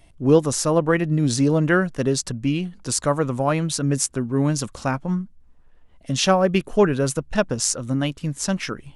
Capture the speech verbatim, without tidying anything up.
Will the celebrated New Zealander that is to be discover the volumes amidst the ruins of Clapham? And shall I be quoted as the Pepys of the nineteenth century?